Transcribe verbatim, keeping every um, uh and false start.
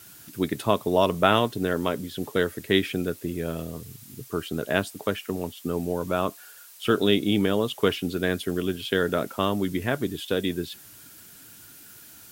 we could talk a lot about, and there might be some clarification that the uh, the person that asked the question wants to know more about. Certainly email us, questions at answering religious error dot com. We'd be happy to study this